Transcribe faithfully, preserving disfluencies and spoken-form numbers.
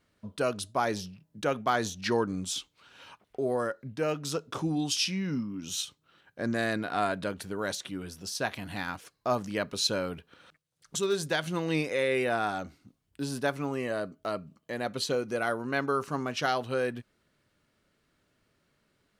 Doug's buys Doug buys Jordans, or Doug's cool shoes. And then uh, Doug to the rescue is the second half of the episode. So this is definitely a uh, this is definitely a, a an episode that I remember from my childhood.